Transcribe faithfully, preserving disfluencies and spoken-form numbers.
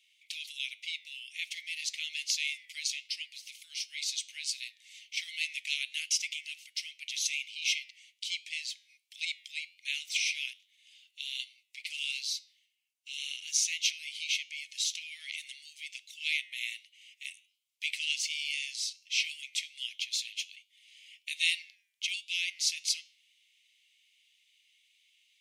Told a lot of people after he made his comment saying President Trump is the first racist president. Charlemagne the God not sticking up for Trump, but just saying he should keep his bleep bleep mouth shut. Um, because uh, essentially he should be the star in the movie The Quiet Man, and because he is showing too much, essentially. And then Joe Biden said something.